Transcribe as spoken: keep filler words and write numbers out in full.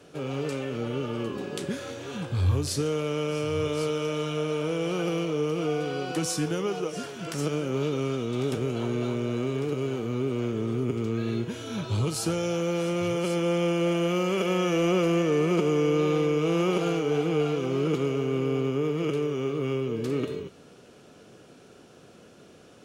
حسین به سینه بزن